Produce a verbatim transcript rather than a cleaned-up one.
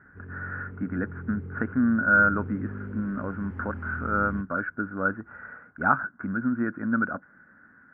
die, die letzten Zechenlobbyisten äh, aus dem Pott äh, beispielsweise, ja, die müssen sie jetzt eben damit ab